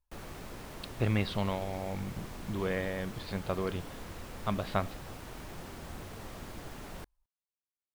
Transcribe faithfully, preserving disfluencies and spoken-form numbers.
per me sono due presentatori abbastanza